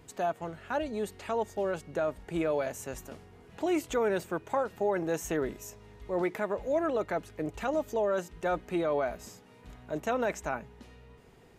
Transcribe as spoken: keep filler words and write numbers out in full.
staff on how to use Teleflor's Dove P O S system. Please join us for part four in this series, where we cover order lookups in Teleflor's Dove P O S. Until next time.